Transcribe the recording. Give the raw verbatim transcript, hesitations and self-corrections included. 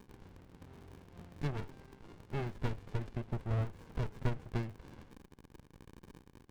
you know, is going to take people's lives. That's going to be